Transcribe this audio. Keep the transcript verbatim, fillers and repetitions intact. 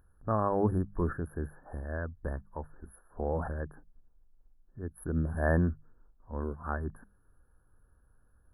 Now he pushes his hair back off his forehead. It's a man, all right.